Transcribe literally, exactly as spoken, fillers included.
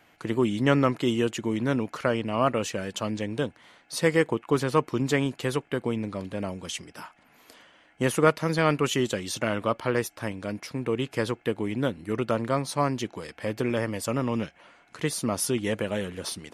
그리고 이 년 넘게 이어지고 있는 우크라이나와 러시아의 전쟁 등 세계 곳곳에서 분쟁이 계속되고 있는 가운데 나온 것입니다. 예수가 탄생한 도시이자 이스라엘과 팔레스타인 간 충돌이 계속되고 있는 요르단강 서안지구의 베들레헴에서는 오늘 크리스마스 예배가 열렸습니다.